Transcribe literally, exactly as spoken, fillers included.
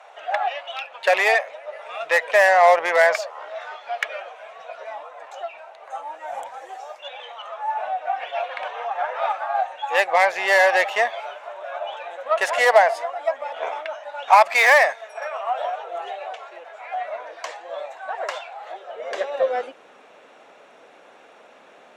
चलिए देखते हैं और भी भैंस। एक भैंस ये है, देखिए। किसकी है भैंस? आपकी है?